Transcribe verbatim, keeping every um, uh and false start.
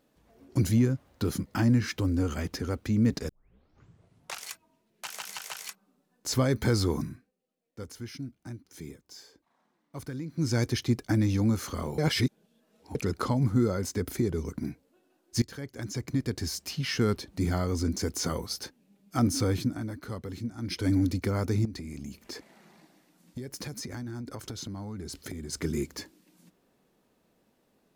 Und wir dürfen eine Stunde Reittherapie miterleben. Zwei Personen. Dazwischen ein Pferd. Auf der linken Seite steht eine junge Frau. Kaum höher als der Pferderücken. Sie trägt ein zerknittertes T-Shirt, die Haare sind zerzaust. Anzeichen einer körperlichen Anstrengung, die gerade hinter ihr liegt. Jetzt hat sie eine Hand auf das Maul des Pferdes gelegt.